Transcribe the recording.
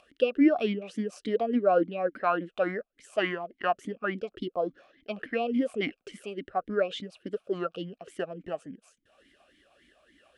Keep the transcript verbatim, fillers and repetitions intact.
W Agency stood on the road near a crowd of tired, absent-minded people and craned his neck to see the preparations for the flogging of seven peasants.